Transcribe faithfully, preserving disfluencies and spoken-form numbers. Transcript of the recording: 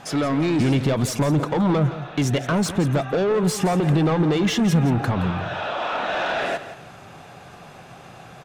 Unity of Islamic Ummah is the aspect that all Islamic denominations have in common.